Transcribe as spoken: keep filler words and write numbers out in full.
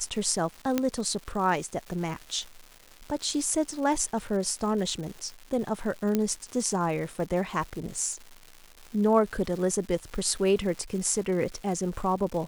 herself a little surprised at the match, but she said less of her astonishment than of her earnest desire for their happiness. Nor could Elizabeth persuade her to consider it as improbable.